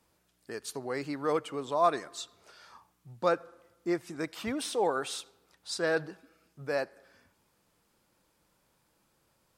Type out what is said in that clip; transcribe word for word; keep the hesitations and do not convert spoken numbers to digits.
It's the way he wrote to his audience. But if the Q source said that